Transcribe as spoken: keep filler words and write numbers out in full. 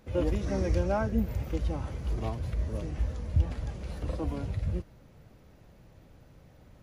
Riechen le grenadi che c'ha. Bravo. Bravo.